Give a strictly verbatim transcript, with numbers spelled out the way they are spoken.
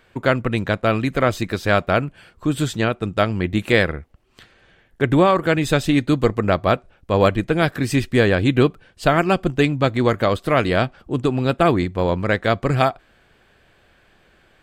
bukan peningkatan literasi kesehatan, khususnya tentang Medicare. Kedua organisasi itu berpendapat bahwa di tengah krisis biaya hidup, sangatlah penting bagi warga Australia untuk mengetahui bahwa mereka berhak